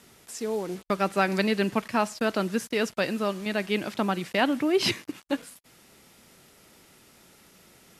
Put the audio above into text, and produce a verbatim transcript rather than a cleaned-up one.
Ich wollte gerade sagen, wenn ihr den Podcast hört, dann wisst ihr es, bei Insa und mir, da gehen öfter mal die Pferde durch.